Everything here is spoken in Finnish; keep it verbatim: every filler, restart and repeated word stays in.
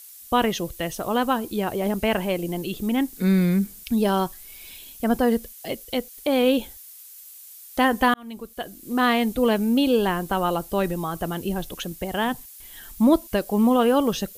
parisuhteessa oleva ja, ja ihan perheellinen ihminen. Mm. Ja, ja mä toisin, että et, et, ei, tää, tää on niinku, tää, mä en tule millään tavalla toimimaan tämän ihastuksen perään. Mutta kun mulla oli ollut se